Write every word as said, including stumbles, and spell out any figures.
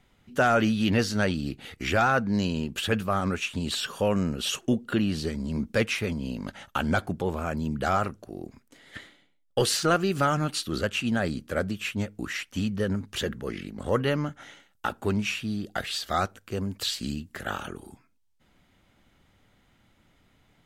Itálii neznají žádný předvánoční schon s uklízením, pečením a nakupováním dárků. Oslavy Vánoc tu začínají tradičně už týden před Božím hodem a končí až svátkem tří králů.